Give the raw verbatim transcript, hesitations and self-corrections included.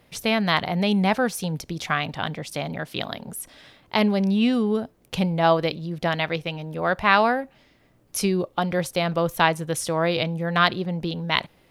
understand that, and they never seem to be trying to understand your feelings. And when you can know that you've done everything in your power to understand both sides of the story and you're not even being met